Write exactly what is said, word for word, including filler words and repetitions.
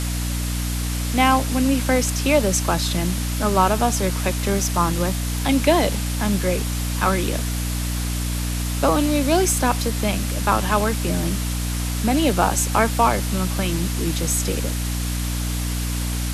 Now, when we first hear this question, a lot of us are quick to respond with, "I'm good, I'm great, how are you?" But when we really stop to think about how we're feeling, many of us are far from the claim we just stated.